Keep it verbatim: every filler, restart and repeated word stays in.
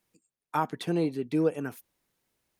opportunity to do it in a